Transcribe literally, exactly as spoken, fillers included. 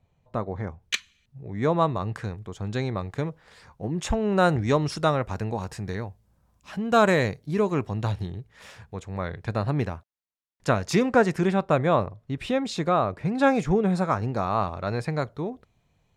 다고 해요. 위험한 만큼 또 전쟁인 만큼 엄청난 위험 수당을 받은 것 같은데요. 한 달에 일억을 번다니 뭐 정말 대단합니다. 자, 지금까지 들으셨다면 이 피엠씨가 굉장히 좋은 회사가 아닌가라는 생각도